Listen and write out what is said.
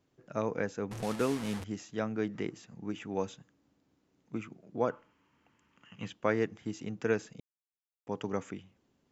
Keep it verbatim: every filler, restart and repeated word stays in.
out as a model in his younger days, which was which what inspired his interest in photography.